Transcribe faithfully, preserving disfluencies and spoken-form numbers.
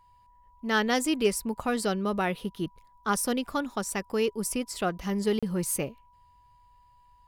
নানাজী দেশমুখৰ জন্ম বাৰ্ষিকীত আঁচনিখন সঁচাকৈয়ে উচিত শ্ৰদ্ধাঞ্জলি হৈছে।